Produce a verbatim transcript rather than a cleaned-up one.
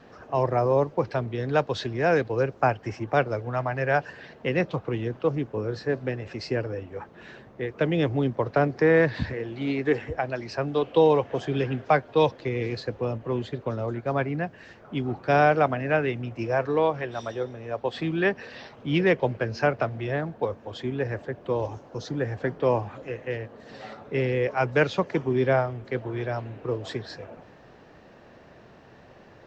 ahorrador, pues también la posibilidad de poder participar de alguna manera en estos proyectos y poderse beneficiar de ellos. Eh, también es muy importante el ir analizando todos los posibles impactos que se puedan producir con la eólica marina y buscar la manera de mitigarlos en la mayor medida posible y de compensar también pues, posibles efectos, posibles efectos eh, eh, eh, adversos que pudieran, que pudieran producirse.